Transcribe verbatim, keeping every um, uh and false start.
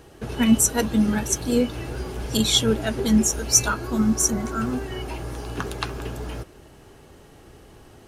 The prince had been rescued. He showed evidence of Stockholm Syndrome.